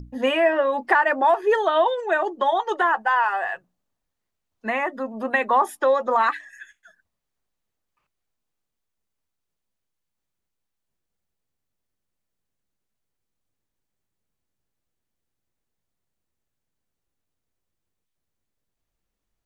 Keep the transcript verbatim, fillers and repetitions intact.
Vê, o cara é mó vilão, é o dono da, da, né, do, do negócio todo lá.